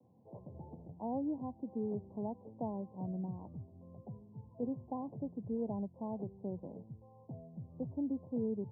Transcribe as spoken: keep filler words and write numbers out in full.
All you have to do is collect stars on the map. It is faster to do it on a private server. It can be created